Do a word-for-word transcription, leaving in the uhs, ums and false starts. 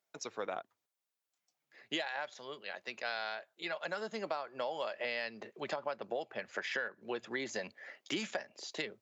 answer for that. Yeah, absolutely. I think, uh, you know, another thing about Nola, and we talk about the bullpen for sure, with reason, defense too.